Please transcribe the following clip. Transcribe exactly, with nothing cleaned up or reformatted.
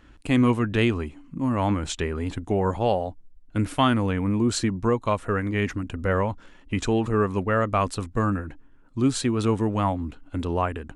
came over daily, or almost daily, to Gore Hall, and finally, when Lucy broke off her engagement to Beryl, he told her of the whereabouts of Bernard. Lucy was overwhelmed and delighted.